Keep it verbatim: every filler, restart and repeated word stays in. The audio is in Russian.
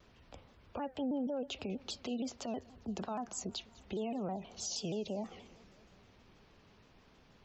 Папины дочки, четыреста двадцать первая серия.